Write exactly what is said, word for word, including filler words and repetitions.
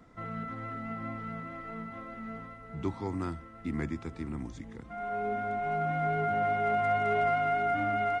Duhovna i meditativna muzika.